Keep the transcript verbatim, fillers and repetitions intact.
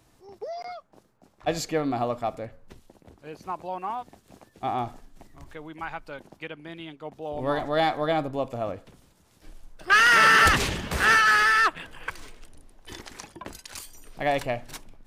I just gave him a helicopter. It's not blown up? Uh-uh. Okay, we might have to get a mini and go blow him we're, up. We're gonna, we're gonna have to blow up the heli. Ah! Ah! I got A K.